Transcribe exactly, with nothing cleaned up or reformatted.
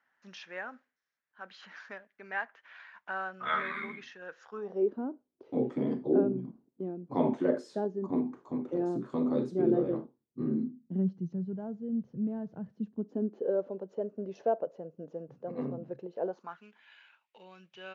sind schwer, habe ich gemerkt. Äh, Ähm. neurologische Frühreha. Okay, oh, Ähm, ja, komplex, da sind kom ja, komplexe ja, Krankheitsbilder, leider. ja. Mhm. Richtig, also da sind mehr als achtzig Prozent äh, von Patienten, die Schwerpatienten sind. Da muss man Mhm. wirklich alles machen und, äh